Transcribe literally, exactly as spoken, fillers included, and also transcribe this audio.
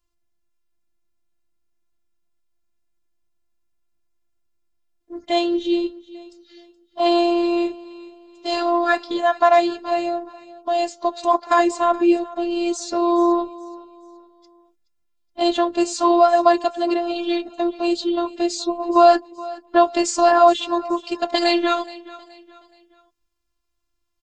Entendi. É, eu aqui na Paraíba, eu conheço poucos locais, sabe? Eu conheço é, João Pessoa, eu moro em Campina Grande, eu conheço João Pessoa. João Pessoa é ótimo porque Campina Grande